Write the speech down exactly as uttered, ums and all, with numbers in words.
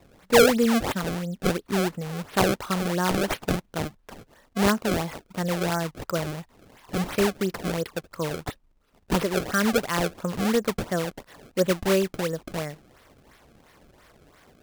Building time into the evening fell upon a large front bump, not less than a yard square, and three feet made with gold, as it was handed out from under the tilt with a great deal of care.